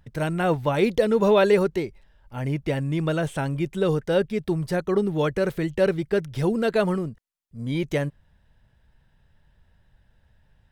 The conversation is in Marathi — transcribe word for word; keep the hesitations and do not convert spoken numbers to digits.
मित्रांना वाईट अनुभव आले होते आणि त्यांनी मला सांगितलं होतं की तुमच्याकडून वॉटर फिल्टर विकत घेऊ नका म्हणून. मी त्यां